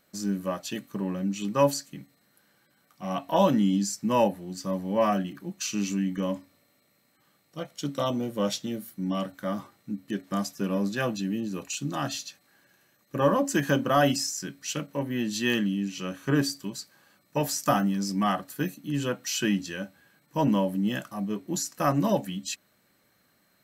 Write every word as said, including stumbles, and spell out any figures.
nazywacie królem żydowskim. A oni znowu zawołali: ukrzyżuj go. Tak czytamy właśnie w Marka piętnasty rozdział dziewięć do trzynastu. Prorocy hebrajscy przepowiedzieli, że Chrystus powstanie z martwych i że przyjdzie ponownie, aby ustanowić